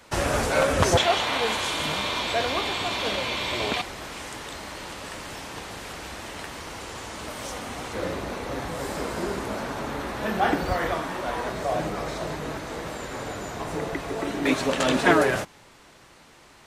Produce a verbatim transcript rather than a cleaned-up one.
Carrier.